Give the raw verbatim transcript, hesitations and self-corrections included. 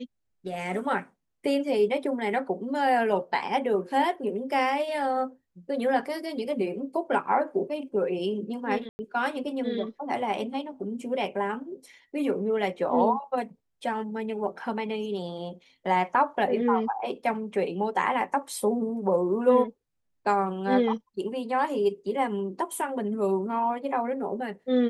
Dạ đúng rồi. Phim thì nói chung là nó cũng ờ, lột tả được hết những cái uh, tôi nhớ là cái, cái những cái điểm cốt lõi của cái truyện, nhưng mà Ừ. chỉ có những cái nhân vật Ừ. có thể là em thấy nó cũng chưa đạt lắm. Ví dụ như là chỗ Ừ. ờ, trong nhân vật Hermione nè, là tóc là yêu cầu Ừ. phải trong truyện mô tả là tóc xù bự luôn. Ừ. Còn ờ, tóc Ừ. diễn viên đó thì chỉ làm tóc xoăn bình thường thôi chứ đâu đến nỗi mà Ừ.